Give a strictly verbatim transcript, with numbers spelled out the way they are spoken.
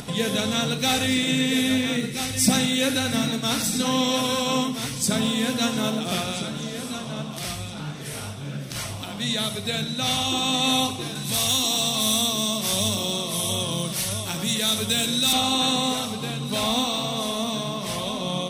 سيدنا الغريب سيدنا المظلوم سيدنا الأب أبي عبد الله أبي عبد الله